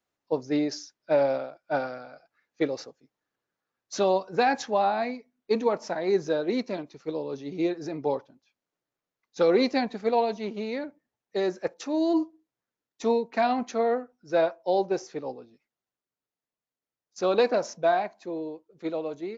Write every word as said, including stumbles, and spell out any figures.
of this uh, uh, philosophy. So that's why Edward Said's uh, return to philology here is important. So return to philology here is a tool to counter the oldest philology. So let us back to philology.